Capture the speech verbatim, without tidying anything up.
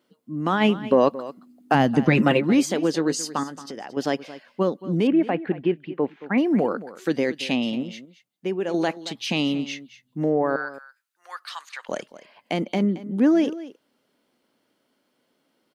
my book, uh, The Great Money Reset, was a response to that. It was like, well, maybe if I could give people framework for their change, they would elect to change more, more comfortably. And, and really,